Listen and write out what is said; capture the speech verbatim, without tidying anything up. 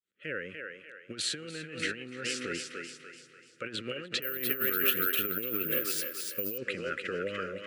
Harry was soon in a dreamless sleep, but his momentary reversion to the wilderness awoke him after a while.